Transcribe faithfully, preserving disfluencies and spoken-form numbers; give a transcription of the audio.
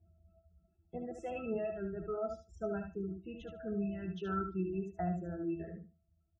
In the same year, the Liberals selected future Premier Joe Ghiz as their leader.